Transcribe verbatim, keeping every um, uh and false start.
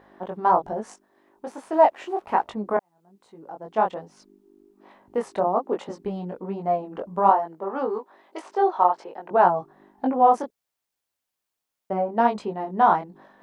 of Malpas was the selection of Captain Graham and two other judges. This dog, which has been renamed Brian Boru, is still hearty and well, and was at nineteen oh nine